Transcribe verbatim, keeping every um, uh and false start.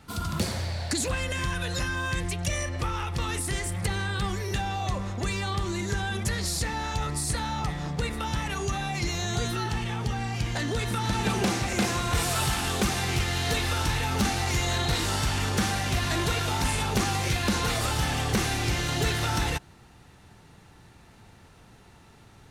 Cause we never learned to keep our voices down. No, we only learn to shout. So we fight our way in. We fight our way in. And we fight our way out. We fight our way in. And we fight our way out. We fight our way in.